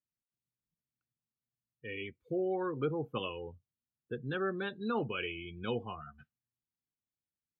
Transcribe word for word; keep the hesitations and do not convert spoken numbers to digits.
A poor little fellow that never meant nobody no harm.